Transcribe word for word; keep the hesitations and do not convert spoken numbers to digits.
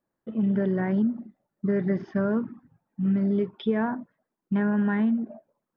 In the line, the reserve militia, never mind.